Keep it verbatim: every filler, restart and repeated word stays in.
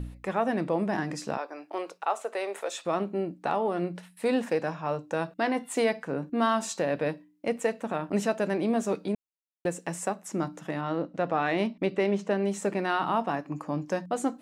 gerade eine Bombe eingeschlagen und außerdem verschwanden dauernd Füllfederhalter, meine Zirkel, Maßstäbe et cetera. Und ich hatte dann immer so Ersatzmaterial dabei, mit dem ich dann nicht so genau arbeiten konnte, was natürlich